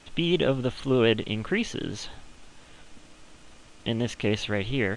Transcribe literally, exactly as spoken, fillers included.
speed of the fluid increases. In this case right here,